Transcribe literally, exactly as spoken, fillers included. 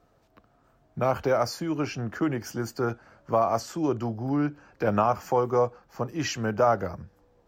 Nach der assyrischen Königsliste war Assur-Dugul der Nachfolger von Išme-Dagan.